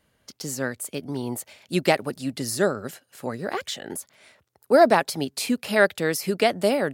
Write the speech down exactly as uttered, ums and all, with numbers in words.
desserts, it means you get what you deserve for your actions. We're about to meet two characters who get their